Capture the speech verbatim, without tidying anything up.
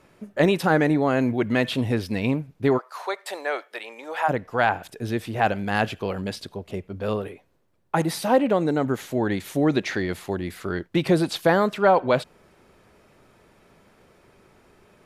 anytime anyone would mention his name, they were quick to note that he knew how to graft as if he had a magical or mystical capability. I decided on the number forty for the tree of forty fruit because it's found throughout West